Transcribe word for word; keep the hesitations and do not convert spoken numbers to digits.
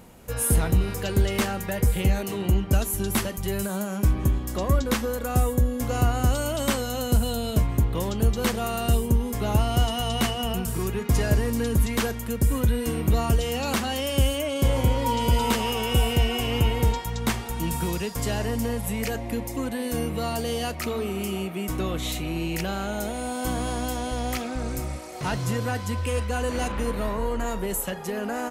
सानू कल्लियां बैठियां नू दस सजना कौन बराऊगा कौन बराऊगा। गुरचरण जीरकपुर वाले हाय गुरचरण जीरकपुर वाले कोई भी दोषी ना। अज रज के गल लग रोना वे सजना।